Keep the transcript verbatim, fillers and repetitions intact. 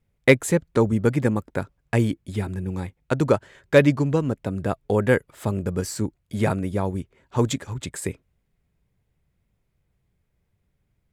Accept ꯇꯧꯕꯤꯕꯒꯤꯗꯃꯛꯇ ꯑꯩ ꯌꯥꯝꯅ ꯅꯨꯡꯉꯥꯏ ꯑꯗꯨꯒ ꯀꯔꯤꯒꯨꯝꯕ ꯃꯇꯝꯗ ꯑꯣꯔꯗꯔ ꯐꯪꯗꯕꯁꯨ ꯌꯥꯝꯅ ꯌꯥꯎꯏ ꯍꯧꯖꯤꯛ ꯍꯧꯖꯤꯛꯁꯦ꯫